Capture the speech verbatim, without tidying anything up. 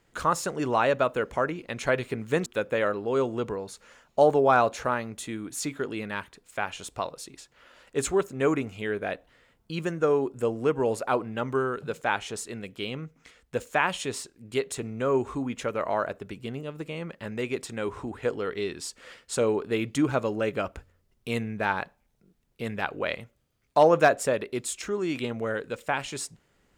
constantly lie about their party and try to convince that they are loyal liberals, all the while trying to secretly enact fascist policies. It's worth noting here that even though the liberals outnumber the fascists in the game, the fascists get to know who each other are at the beginning of the game, and they get to know who Hitler is. So they do have a leg up in that in that way. All of that said, it's truly a game where the fascists